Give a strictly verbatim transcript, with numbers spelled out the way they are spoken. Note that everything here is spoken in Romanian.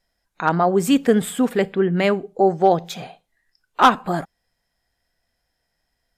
Am auzit în sufletul meu o voce: apăr!